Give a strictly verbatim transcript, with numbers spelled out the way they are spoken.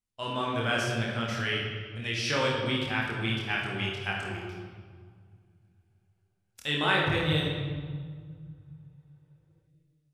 among the best in the country, and they show it week after week after week after week. In my opinion,